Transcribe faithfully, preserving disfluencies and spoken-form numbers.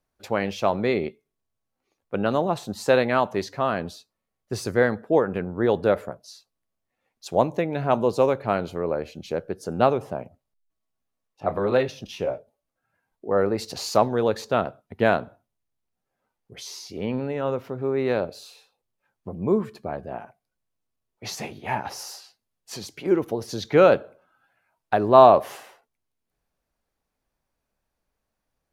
twain shall meet. But nonetheless, in setting out these kinds, this is a very important and real difference. It's one thing to have those other kinds of relationship. It's another thing to have a relationship where, at least to some real extent, again, we're seeing the other for who he is. We're moved by that. We say, yes, this is beautiful. This is good. I love.